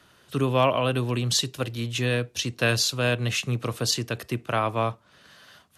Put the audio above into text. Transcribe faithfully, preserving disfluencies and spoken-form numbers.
studoval, ale dovolím si tvrdit, že při té své dnešní profesi tak ty práva